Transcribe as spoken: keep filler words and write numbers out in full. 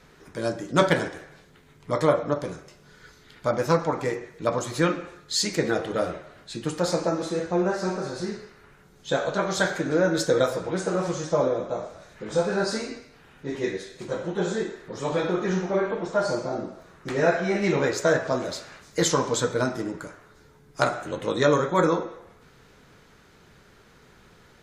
Penalti. No es penalti. Lo aclaro, no es penalti. Para empezar, porque la posición sí que es natural. Si tú estás saltando así de espaldas, saltas así. O sea, otra cosa es que le dan este brazo, porque este brazo sí estaba levantado. Pero si haces así, ¿qué quieres? ¿Que te apuntes así? Pues si lógicamente lo tienes un poco abierto, pues estás saltando. Y le da aquí él y lo ve, está de espaldas. Eso no puede ser penalti nunca. Ahora, el otro día lo recuerdo,